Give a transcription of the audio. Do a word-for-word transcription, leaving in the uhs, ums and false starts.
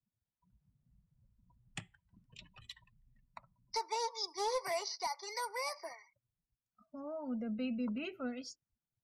The baby beaver is stuck in the river. Oh, the baby beaver is